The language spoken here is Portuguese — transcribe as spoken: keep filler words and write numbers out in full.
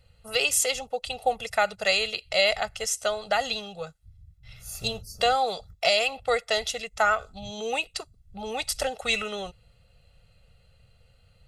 talvez seja um pouquinho complicado para ele é a questão da língua. Sim, então, sim. é importante ele estar tá muito, muito tranquilo no